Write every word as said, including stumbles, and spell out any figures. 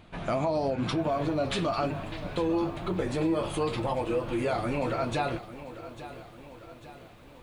然后我们厨房现在基本按都跟北京的所有厨房我觉得不一样，因为我是按家里。